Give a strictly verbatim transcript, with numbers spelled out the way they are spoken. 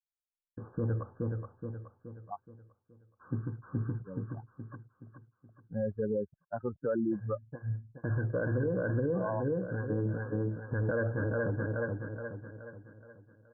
السرقة السرقة السرقة السرقة صح. السرقة يلا ماشي يا باشا، آخر سؤال ليك بقى. آخر سؤال ليا سؤال ليا اه. ليا. هسألك هسألك هسألك هسألك هسألك